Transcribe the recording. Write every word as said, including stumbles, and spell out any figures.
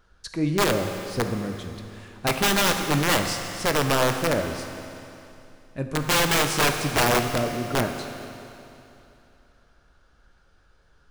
"Ask a year," said the merchant. "I cannot, in rest, settle my affairs, and prepare myself to die without regret."